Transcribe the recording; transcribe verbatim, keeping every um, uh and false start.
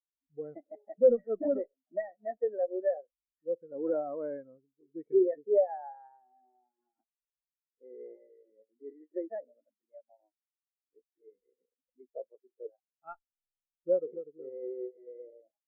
Bueno, bueno, me acuerdo. Me, me hacen laburar. Me hacen laburar, bueno. Sí, hacía eh, dieciséis años cuando teníamos este, lista opositora. Ah, claro, claro, claro. Eh,